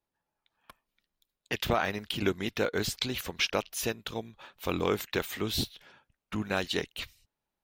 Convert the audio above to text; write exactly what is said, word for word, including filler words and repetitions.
Etwa einen Kilometer östlich vom Stadtzentrum verläuft der Fluss Dunajec.